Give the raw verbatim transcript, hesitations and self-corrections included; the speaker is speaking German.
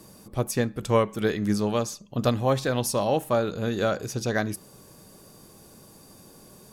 Patient betäubt oder irgendwie sowas. Und dann horcht er noch so auf, weil, äh, ja, ist halt ja gar nicht